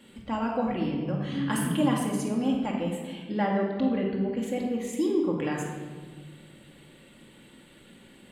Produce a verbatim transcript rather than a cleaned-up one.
estaba corriendo, así que la sesión esta, que es la de octubre, tuvo que ser de cinco clases.